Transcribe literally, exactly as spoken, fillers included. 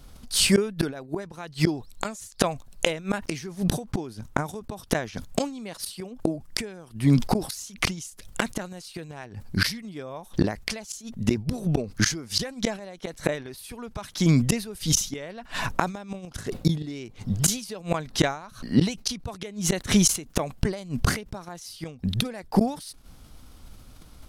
Mathieu de la web radio Instant M et je vous propose un reportage en immersion au cœur d'une course cycliste internationale junior, la classique des Bourbons. Je viens de garer la quatre L sur le parking des officiels. À ma montre, il est dix heures moins le quart. L'équipe organisatrice est en pleine préparation de la course.